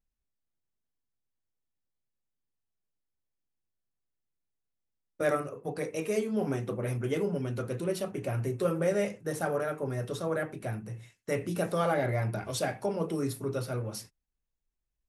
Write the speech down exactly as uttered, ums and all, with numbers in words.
Pero no- porque es que hay un momento, por ejemplo, llega un momento que tú le echas picante y tú en vez de, de saborear la comida, tú saboreas picante, te pica toda la garganta. O sea, ¿cómo tú disfrutas algo así?